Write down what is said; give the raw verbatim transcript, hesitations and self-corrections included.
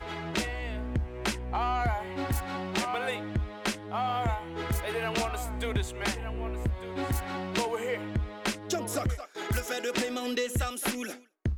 Yeah. Alright. Malik. Alright. They didn't want us to do this, man. They didn't want us to do this. But we're here. Jump suck. Le fait de paiement des Samsung.